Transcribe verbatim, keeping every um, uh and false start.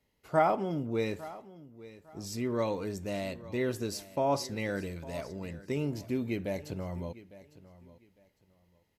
Problem with Zero is that there's this false narrative that when things do get back to normal,